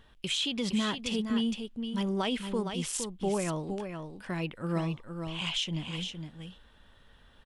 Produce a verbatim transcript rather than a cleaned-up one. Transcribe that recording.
If she does if not, she does take, not me, take me, my life, my will, life be will be spoiled, cried Earl, cried Earl passionately. passionately.